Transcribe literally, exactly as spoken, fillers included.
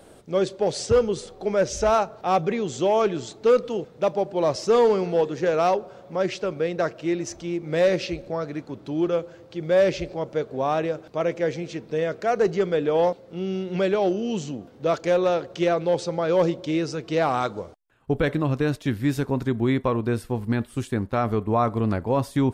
nós possamos começar a abrir os olhos, tanto da população em um modo geral, mas também daqueles que mexem com a agricultura, que mexem com a pecuária, para que a gente tenha cada dia melhor, um melhor uso daquela que é a nossa maior riqueza, que é a água. O P E C Nordeste visa contribuir para o desenvolvimento sustentável do agronegócio